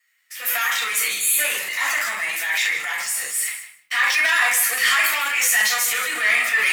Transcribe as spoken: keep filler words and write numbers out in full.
For factories that use safe and ethical manufacturing practices. Pack your bags with high-quality essentials you'll be wearing for